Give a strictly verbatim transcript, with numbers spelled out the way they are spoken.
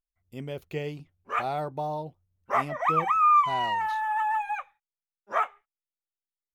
M F K, Fireball, Amped Up, Howls.